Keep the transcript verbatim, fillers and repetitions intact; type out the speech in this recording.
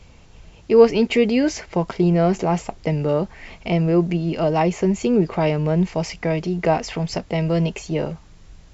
it was introduced for cleaners last September and will be a licensing requirement for security guards from September next year